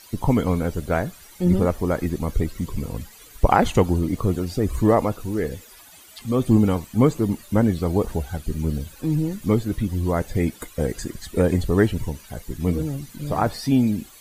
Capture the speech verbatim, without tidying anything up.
to comment on as a guy mm-hmm. because I feel like, is it my place to comment on? But I struggle with it because, as I say, throughout my career, most women, I've, most of the managers I've worked for have been women. Mm-hmm. Most of the people who I take uh, ex- uh, inspiration from have been women. Mm-hmm. Yeah. So I've seen